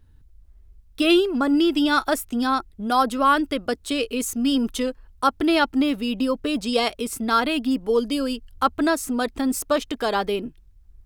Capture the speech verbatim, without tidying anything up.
केईं मन्नी दियां हस्तियां, नौजोआन ते बच्चे इस म्हीम च अपने अपने वीडियो भेजियै इस नारे गी बोलदे होई अपना समर्थन स्पश्ट करा दे न।